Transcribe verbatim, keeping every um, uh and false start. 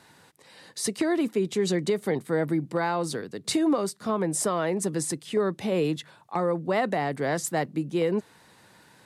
Security features are different for every browser. The two most common signs of a secure page are a web address that begins